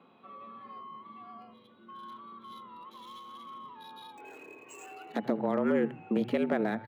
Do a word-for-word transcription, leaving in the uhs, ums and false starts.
এত গরমের বিকেলবেলা